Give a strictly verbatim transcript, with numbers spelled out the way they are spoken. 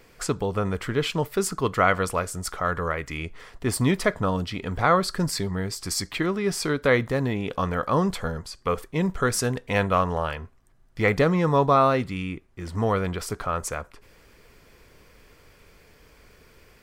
flexible than the traditional physical driver's license card or I D, this new technology empowers consumers to securely assert their identity on their own terms, both in person and online. The IDEMIA Mobile I D is more than just a concept.